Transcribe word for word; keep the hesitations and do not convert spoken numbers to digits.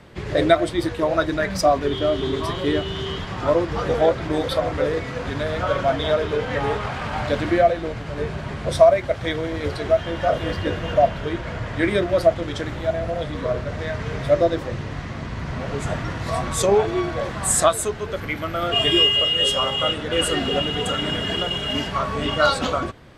ਇੰਨਾ ਕੁਛ नहीं सीखा होना जिन्ना एक साल के अंदोलन सीखे आ और बहुत लोग सानू मिले जिन्हें कुरबानी वाले लोग मिले जज्बे वाले लोग मिले और सारे इकट्ठे हुए इस जगह पर तो इस जित को प्राप्त हुई जी रूह सब तो विछड़ गई ने उन्होंने असीं याद करते हैं श्रद्धा के फुल। सो सत्त सौ तो तकरीबन जी उपर ने शहादतां ने जिहड़े इस अंदोलन में आईयां ने उन्होंने उम्मीद करते हैं।